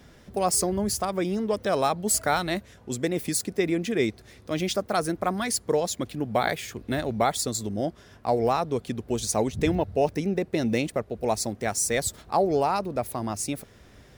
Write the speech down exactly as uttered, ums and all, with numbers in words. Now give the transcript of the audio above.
A população não estava indo até lá buscar, né, os benefícios que teriam direito. Então a gente está trazendo para mais próximo aqui no baixo, né, o Baixo Santos Dumont, ao lado aqui do posto de saúde, tem uma porta independente para a população ter acesso, ao lado da farmacinha.